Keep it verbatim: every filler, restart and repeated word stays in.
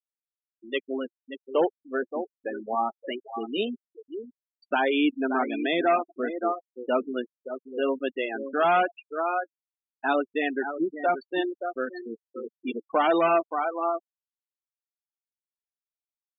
Nicholas Stoltz versus Benoit Saint-Denis. Said Nurmagomedov versus Douglas Silva de Andrade. Alexander Gustafsson versus Nikita Krylov.